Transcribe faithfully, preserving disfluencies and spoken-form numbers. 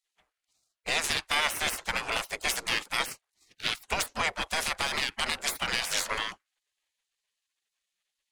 Έσυρτε θέση κοινοβουλευτική στην Κέρκυρα, αυτός που υποτίθεται είναι απέναντι στον ναζισμό,